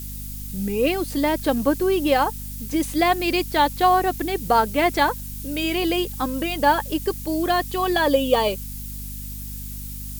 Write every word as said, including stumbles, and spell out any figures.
में उसलै चंभत होई गेआ जिसलै मेरे चाचा होर अपने बागै चा मेरे लेई अंबें दा इक पूरा झोला लेई आए।